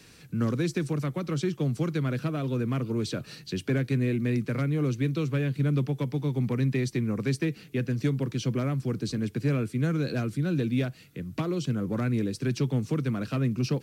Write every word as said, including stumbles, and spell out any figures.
Nordeste, fuerza cuatro a seis con fuerte marejada, algo de mar gruesa. Se espera que en el Mediterráneo los vientos vayan girando poco a poco componente este y nordeste, y atención porque soplarán fuertes, en especial al final, al final del día en Palos, en Alborán y el Estrecho, con fuerte marejada, incluso